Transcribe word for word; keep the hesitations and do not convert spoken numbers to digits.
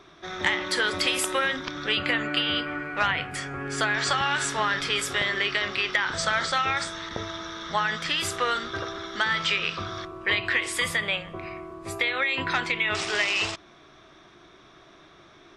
Add two teaspoons legume ghee, right. Soy sauce, one teaspoon legume ghee, dark soy sauce, one teaspoon Maggi liquid seasoning. Stirring continuously.